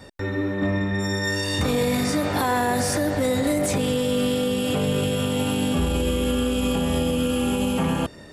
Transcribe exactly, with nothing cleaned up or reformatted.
There's a possibility.